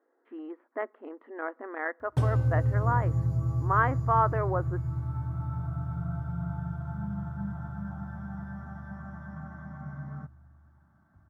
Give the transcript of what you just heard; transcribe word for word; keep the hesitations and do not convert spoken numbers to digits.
refugees that came to North America for a better life. My father was the